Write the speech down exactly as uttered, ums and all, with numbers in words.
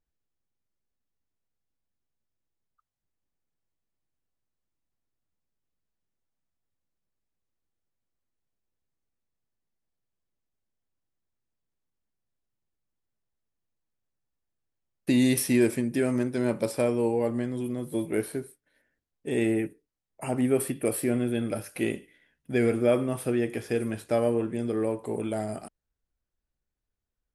Sí, sí, definitivamente me ha pasado al menos unas dos veces. Eh, ha habido situaciones en las que de verdad no sabía qué hacer, me estaba volviendo loco, la